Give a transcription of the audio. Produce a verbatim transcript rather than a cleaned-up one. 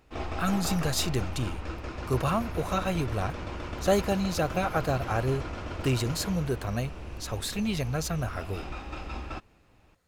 आं जिंगा सिदों दि गोबां अखा हायोब्ला जायगानि जाग्रा आदार आरो दैजों सोमोन्दो थानाय सावस्रिनि जेंना जानो हागौ।